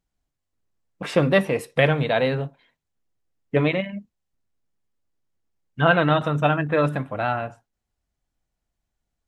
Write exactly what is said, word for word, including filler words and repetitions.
Uy, un desespero mirar eso. Yo miré. No, no, no, son solamente dos temporadas.